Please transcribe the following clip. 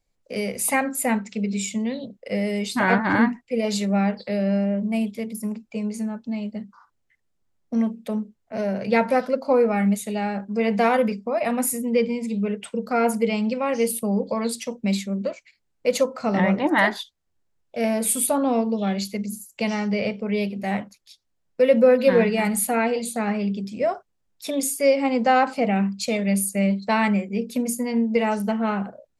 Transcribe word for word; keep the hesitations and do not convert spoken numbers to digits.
E, semt semt gibi düşünün. E, Hı işte hı. Akbük plajı var. E, neydi? Bizim gittiğimizin adı neydi? Unuttum. E, Yapraklı Koy var mesela. Böyle dar bir koy ama sizin dediğiniz gibi böyle turkuaz bir rengi var ve soğuk. Orası çok meşhurdur ve çok Öyle mi? kalabalıktır. E, Susanoğlu var işte biz genelde hep oraya giderdik. Böyle Hı bölge bölge hı. yani sahil sahil gidiyor. Kimisi hani daha ferah çevresi, daha nedir? Kimisinin biraz daha